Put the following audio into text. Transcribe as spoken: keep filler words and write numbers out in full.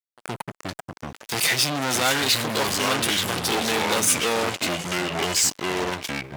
Da kann ich Ihnen nur sagen, ich gucke auch so manche Produkte, das, äh